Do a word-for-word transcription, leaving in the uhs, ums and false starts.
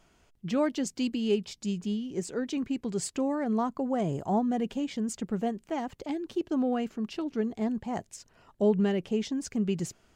Georgia's D B H D D is urging people to store and lock away all medications to prevent theft and keep them away from children and pets. Old medications can be disposed